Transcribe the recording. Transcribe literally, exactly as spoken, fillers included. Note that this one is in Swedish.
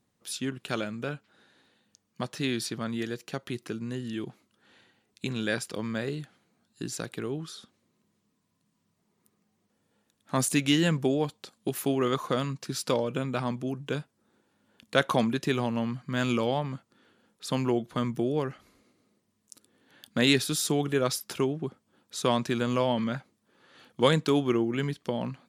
julkalender. Matteus evangeliet kapitel nio. Inläst av mig, Isak Ros. Han steg i en båt och for över sjön till staden där han bodde. Där kom det till honom med en lam som låg på en bår. När Jesus såg deras tro sa han till den lame: Var inte orolig, mitt barn,